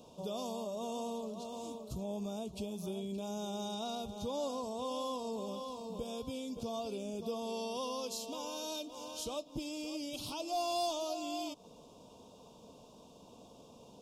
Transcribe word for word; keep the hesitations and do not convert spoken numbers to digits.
داشت کمک زینب کن، ببین کار دشمن شد بی حیایی.